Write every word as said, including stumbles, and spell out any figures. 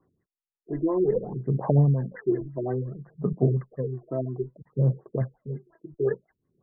Again, the parliamentary environment of the Broadway founded the first Westminster Bridge.